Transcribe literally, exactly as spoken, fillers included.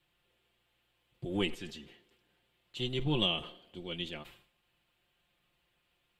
不为自己。进一步呢，如果你想